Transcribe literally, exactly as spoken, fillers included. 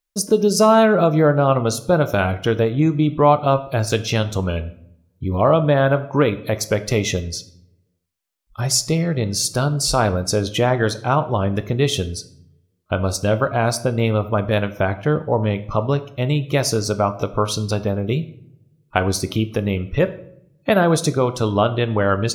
It is the desire of your anonymous benefactor that you be brought up as a gentleman. You are a man of great expectations." I stared in stunned silence as Jaggers outlined the conditions. I must never ask the name of my benefactor or make public any guesses about the person's identity. I was to keep the name Pip, and I was to go to London where Mister